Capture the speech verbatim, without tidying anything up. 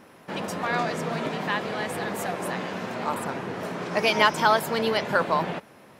I think tomorrow is going to be fabulous, and I'm so excited. Awesome. Okay, now tell us when you went purple.